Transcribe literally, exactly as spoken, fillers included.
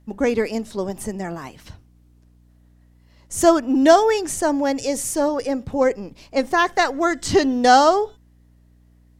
greater influence in their life. So knowing someone is so important. In fact, that word to know